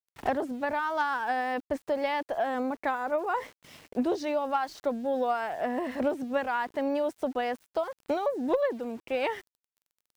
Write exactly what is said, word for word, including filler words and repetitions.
розбирала е, пістолет е, Макарова. Дуже його важко було е, розбирати мені особисто. Ну, були думки.